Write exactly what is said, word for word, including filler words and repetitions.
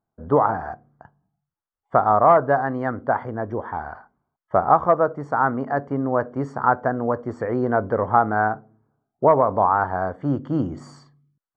دعاء، فأراد أن يمتحن جحا، فأخذ تسعمائة وتسعة وتسعين درهما ووضعها في كيس.